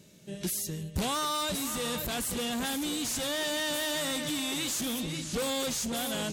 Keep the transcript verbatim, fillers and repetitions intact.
پاییز فصل همیشه گیشون دشمنن